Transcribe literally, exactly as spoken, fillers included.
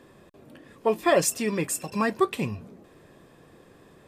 Well, first you mixed up my booking.